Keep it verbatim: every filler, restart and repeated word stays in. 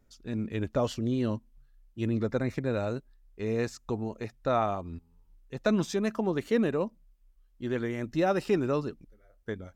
en, en Estados Unidos y en Inglaterra en general es como esta, estas nociones como de género y de la identidad de género, de, de, la, de, la,